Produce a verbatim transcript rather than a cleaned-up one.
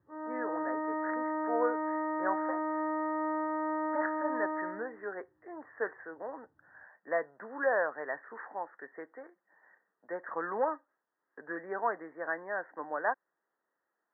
On a été triste pour eux. Et en fait, personne n'a pu mesurer une seule seconde la douleur et la souffrance que c'était d'être loin de l'Iran et des Iraniens à ce moment-là.